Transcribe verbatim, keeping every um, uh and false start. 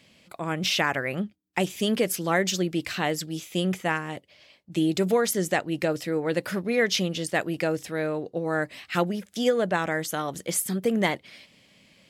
on shattering. I think it's largely because we think that the divorces that we go through or the career changes that we go through or how we feel about ourselves is something that